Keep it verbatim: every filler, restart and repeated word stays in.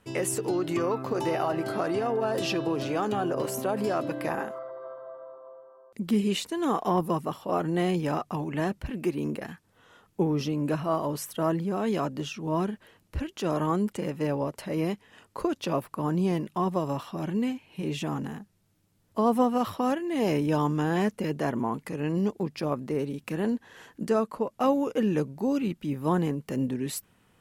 اس اودیو کد آلیکاریا و جبوجیانا لأسترالیا بکه. گهیشتنا آوا و خارنه یا اوله پر گرینگه. او جنگه ها استرالیا یا دجوار پر جاران تیویواتهی کچ افغانین آوا و خارنه هیجانه. آوا و خارنه یامه تی درمان کرن و چاودیری کرن دا که او لگوری پیوان تندرست